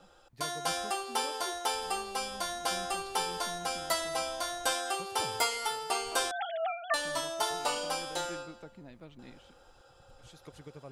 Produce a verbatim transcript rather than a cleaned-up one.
Taki najważniejszy. Wszystko przygotowane.